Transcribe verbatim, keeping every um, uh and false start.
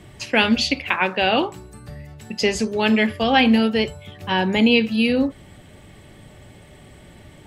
from Chicago, which is wonderful. I know that uh, many of you